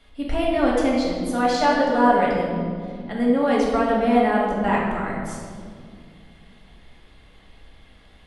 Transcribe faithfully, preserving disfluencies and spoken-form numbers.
He paid no attention, so I shouted louder at him, and the noise brought a man out of the back parts.